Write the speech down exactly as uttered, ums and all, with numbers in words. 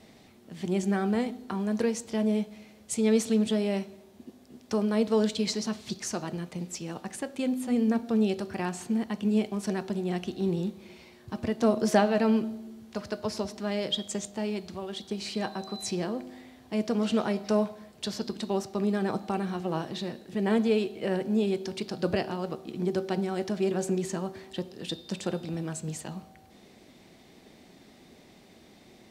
v neznáme, ale na druhej strane si nemyslím, že je to najdôležitejšie sa fixovať na ten cieľ. Ak sa ten cieľ naplní, je to krásne, ak nie, on sa naplní nejaký iný. A preto záverom tohto posolstva je, že cesta je dôležitejšia ako cieľ. A je to možno aj to, čo sa tu čo bolo spomínané od pána Havla, že, že nádej e, nie je to, či to dobre alebo nedopadne, ale je to viera v zmysel, že, že to, čo robíme, má zmysel.